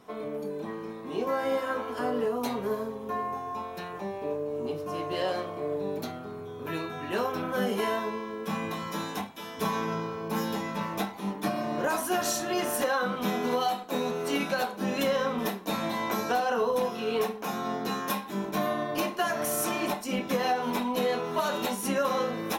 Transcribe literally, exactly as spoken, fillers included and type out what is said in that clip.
Милая Алена, не в тебя влюбленная. Разошлись два пути, как две дороги, и такси тебя не подвезет.